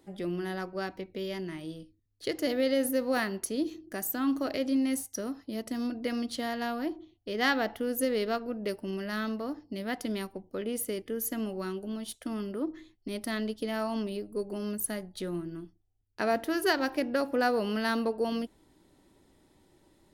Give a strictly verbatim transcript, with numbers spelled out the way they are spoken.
omulala gwa Pepeya naye. Kiteeberezebwa nti Kasonko Ernesto yatemudde mukyala we era abatuuze be bagudde ku mulambo ne batemya ku poliisi etuuse mu bwangu mu kitundu n'etandikirawo omuyiggo gw'omusajja ono. Abatuuze abakedde okulaba omulambo gw'omu